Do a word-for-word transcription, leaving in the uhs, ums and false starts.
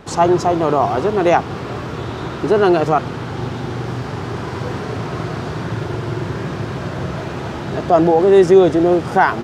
Xanh xanh đỏ đỏ rất là đẹp, rất là nghệ thuật. Toàn bộ cái dây dưa chúng tôi khảm